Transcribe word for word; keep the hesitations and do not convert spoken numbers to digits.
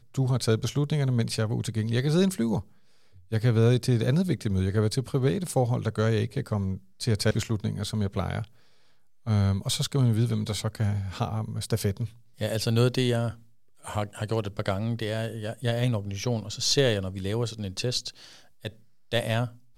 Du har taget beslutningerne, mens jeg var utilgængelig. Jeg kan sidde i en flyver. Jeg kan være til et andet vigtigt møde. Jeg kan være til private forhold, der gør, at jeg ikke kan komme til at tage beslutninger, som jeg plejer. Øhm, og så skal man vide, hvem der så kan have stafetten. Ja, altså noget af det, jeg har, har gjort et par gange, det er, at jeg, jeg er i en organisation, og så ser jeg, når vi laver sådan en test, at der er